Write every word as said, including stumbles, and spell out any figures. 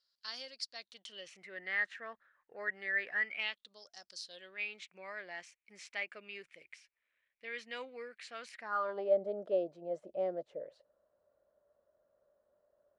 I had expected to listen to a natural, ordinary, unactable episode arranged more or less in stichomuthix. There is no work so scholarly and engaging as The Amateurs.